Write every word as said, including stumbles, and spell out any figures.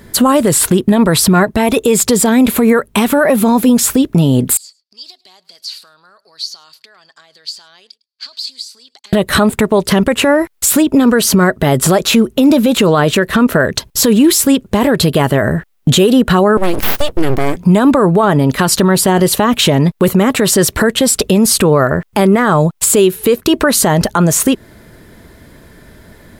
That's why the Sleep Number Smart Bed is designed for your ever-evolving sleep needs. Need a bed that's firmer or softer on either side? Helps you sleep at a comfortable temperature? Sleep Number Smart Beds let you individualize your comfort, so you sleep better together. J D Power ranks Sleep Number number one in customer satisfaction with mattresses purchased in-store. And now, save fifty percent on the Sleep